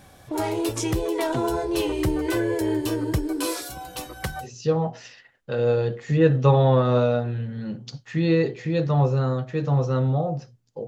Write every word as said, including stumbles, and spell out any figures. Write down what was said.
Question. Euh, tu es dans, euh, tu es, tu es dans un, tu es dans un monde